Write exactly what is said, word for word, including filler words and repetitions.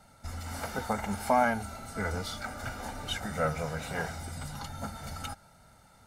If I can find, there it is, the screwdriver's over here.